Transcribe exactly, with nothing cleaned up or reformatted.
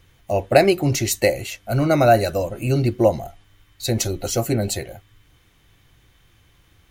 El premi consisteix en una medalla d'or i un diploma, sense dotació financera.